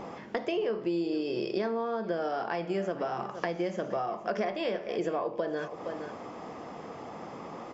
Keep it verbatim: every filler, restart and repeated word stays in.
I think it'll be ya lor the ideas about ideas about okay I think it's about openness